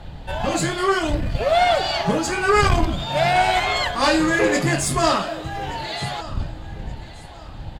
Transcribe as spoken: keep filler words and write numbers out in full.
Who's in the room? Who's in the room? Are you ready to get smart?